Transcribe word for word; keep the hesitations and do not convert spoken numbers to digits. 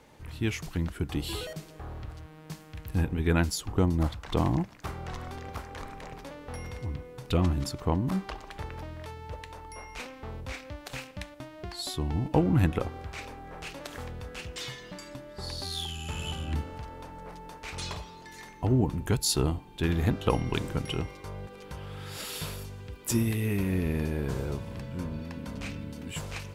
Hier springen für dich. Dann hätten wir gerne einen Zugang nach da. Um da hinzukommen. So. Oh, ein Händler. Oh, ein Götze, der den Händler umbringen könnte. Der...